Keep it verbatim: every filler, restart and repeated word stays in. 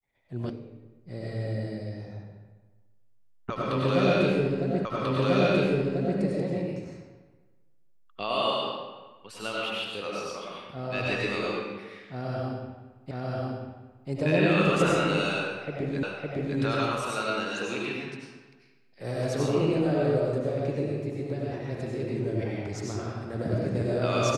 الم... آه... المدرب المدرب المدرب الكسبان. اه بس لا مش هفتكرها الصراحة، لا اه دي قديمة أوي. اه اه انت ممكن انت آه، بتحب مثلا بتحب مين بتحب مين تعرف مثلا؟ مثلا ذا ويكند. آه ذا ويكند، انا انت بقى كده جبت لي بقى الحاجات اللي ابني ما بيحب يسمعها، انا بقى كده بقى اه بسمع